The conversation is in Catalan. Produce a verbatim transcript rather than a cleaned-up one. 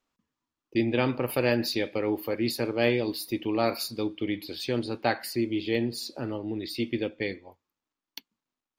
Tindran preferència per a oferir servei els titulars d'autoritzacions de taxi vigents en el municipi de Pego.